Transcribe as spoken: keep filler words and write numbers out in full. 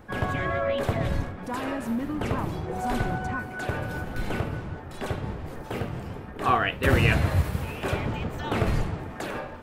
Dire's middle tower is under attack. Alright, there we go.